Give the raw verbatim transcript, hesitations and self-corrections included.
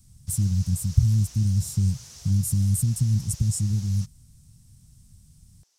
shit, I can see parents do that shit. You know what I'm saying? Sometimes, especially with like